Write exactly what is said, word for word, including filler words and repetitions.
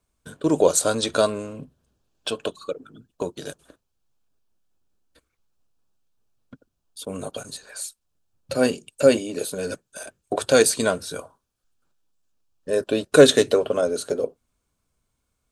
トルコはさんじかんちょっとかかるかな、飛行機で。そんな感じです。タイ、タイいいですね。でもね、僕タイ好きなんですよ。えっと、いっかいしか行ったことないですけど、